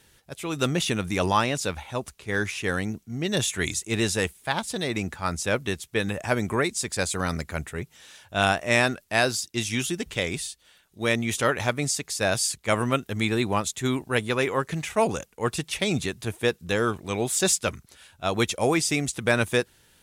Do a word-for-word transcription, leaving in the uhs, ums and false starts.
That's really the mission of the Alliance of Healthcare Sharing Ministries. It is a fascinating concept. It's been having great success around the country. Uh, and as is usually the case, when you start having success, government immediately wants to regulate or control it or to change it to fit their little system, uh, which always seems to benefit